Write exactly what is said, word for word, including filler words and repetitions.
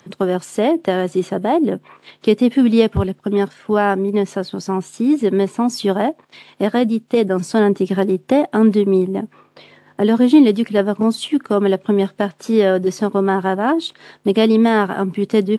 controversée, Thérèse Isabelle, qui a été publiée pour la première fois en mille neuf cent soixante-six, mais censurée et rééditée dans son intégralité en deux mille. À l'origine, le duc l'avait conçu comme la première partie de son roman Ravage, mais Gallimard, amputé du